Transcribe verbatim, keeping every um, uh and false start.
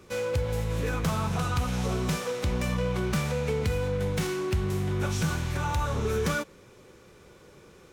Yamaha.